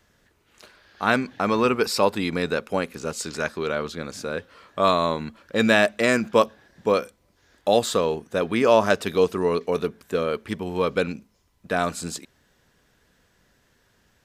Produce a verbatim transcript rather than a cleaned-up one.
I'm I'm a little bit salty you made that point because that's exactly what I was gonna say. Um, and that and but but also that we all had to go through, or, or the the people who have been down since